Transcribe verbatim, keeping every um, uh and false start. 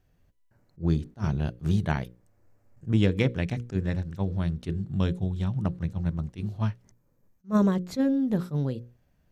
Quỷ tà là vĩ đại. Bây giờ ghép lại các từ này thành câu hoàn chỉnh. Mời cô giáo đọc lại câu này bằng tiếng Hoa. Mama 真的很伟